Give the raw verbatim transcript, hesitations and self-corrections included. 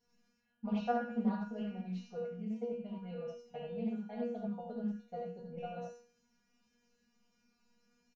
Масштабы финансового и экономического кризиса и темпы его распространения заставили самых опытных специалистов мира восстановить